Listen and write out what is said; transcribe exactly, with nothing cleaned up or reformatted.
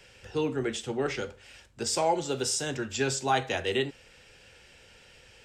pilgrimage to worship. The Psalms of Ascent are just like that. They didn't